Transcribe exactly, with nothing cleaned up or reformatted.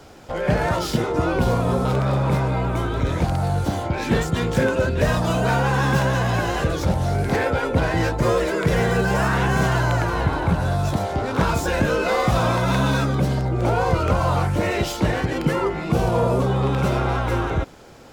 Well, sugar, listening to the devil lies. Everywhere you go, you realize. And I said, Lord, oh Lord, can't stand it no more.